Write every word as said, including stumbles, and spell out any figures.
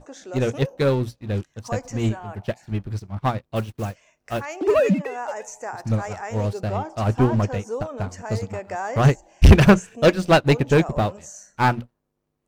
you know, if girls, you know, have said to me and rejected me because of my height, I'll just be like, I, that, or I'll say, oh, I do all my dates that down, it doesn't matter, right? You know, I just like make a joke about it. And